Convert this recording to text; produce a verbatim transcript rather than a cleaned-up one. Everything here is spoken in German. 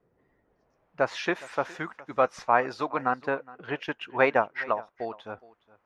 Das Schiff verfügt über zwei sogenannte Rigid-Raider-Schlauchboote.